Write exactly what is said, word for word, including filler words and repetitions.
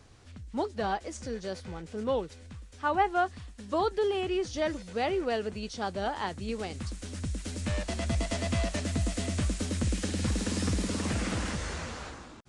Mugdha is still just one film old. However, both the ladies gelled very well with each other at the event.